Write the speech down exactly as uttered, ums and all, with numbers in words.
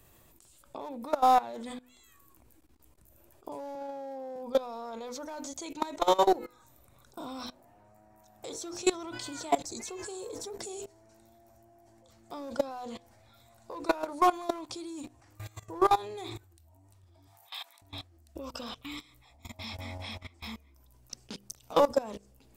Oh god. Oh god, I forgot to take my bow. Uh, it's okay, little kitty cats. It's okay, it's okay. Oh god. Oh god, run, little kitty. Run. Oh god. Oh god.